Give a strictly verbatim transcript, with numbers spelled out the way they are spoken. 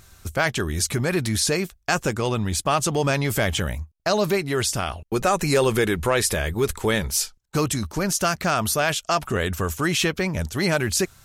The factory is committed to safe, ethical, and responsible manufacturing. Elevate your style without the elevated price tag with Quince. Go to quince dot com slash upgrade for free shipping and three hundred sixty